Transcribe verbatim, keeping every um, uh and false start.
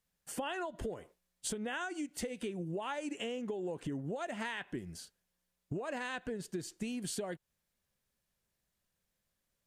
Final point. So now you take a wide-angle look here. What happens? What happens to Steve Sarkisian?